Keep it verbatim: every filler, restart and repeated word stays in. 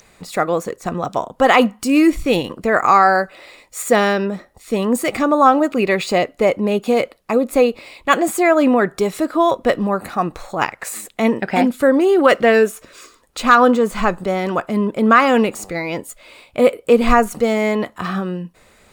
struggles at some level. But I do think there are some things that come along with leadership that make it, I would say, not necessarily more difficult, but more complex. And, okay. and for me, what those challenges have been, in, in my own experience, it, it has been um,